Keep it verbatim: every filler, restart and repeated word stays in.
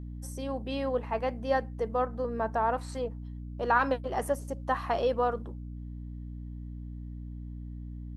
سي وبي والحاجات ديت برضو ما تعرفش العامل الاساسي بتاعها ايه برضو.